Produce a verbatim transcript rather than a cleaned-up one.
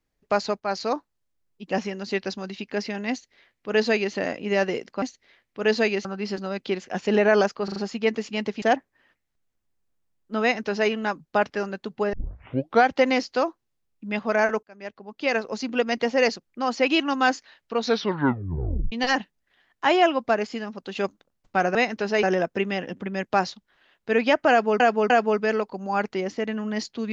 paso a paso y haciendo ciertas modificaciones. Por eso hay esa idea de, por eso hay eso, cuando dices, no ve, quieres acelerar las cosas, siguiente, siguiente, fijar, ¿no ve? Entonces hay una parte donde tú puedes enfocarte en esto y mejorar o cambiar como quieras, o simplemente hacer eso. No, seguir nomás proceso terminar. Hay algo parecido en Photoshop para ver, entonces ahí sale la primer, el primer paso. Pero ya para volver a volver a volverlo como arte y hacer en un estudio